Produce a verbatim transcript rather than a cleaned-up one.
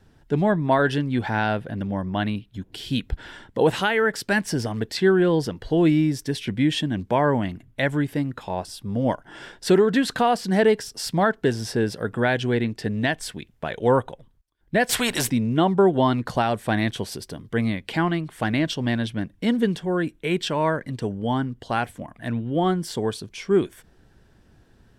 The more margin you have and the more money you keep. But with higher expenses on materials, employees, distribution, and borrowing, everything costs more. So to reduce costs and headaches, smart businesses are graduating to NetSuite by Oracle. NetSuite is the number one cloud financial system, bringing accounting, financial management, inventory, H R into one platform and one source of truth.